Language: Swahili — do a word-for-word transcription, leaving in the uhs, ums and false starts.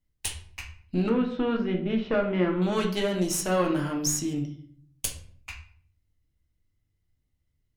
Nusu zidisha mia moja ni sawa na hamsini.